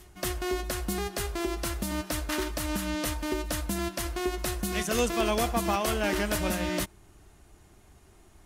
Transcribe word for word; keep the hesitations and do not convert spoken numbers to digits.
Hey, saludos para la guapa Paola que anda por ahí.